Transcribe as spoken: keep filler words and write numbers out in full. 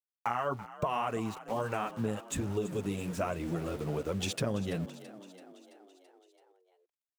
our bodies are not meant to live with the anxiety we're living with. I'm just telling you.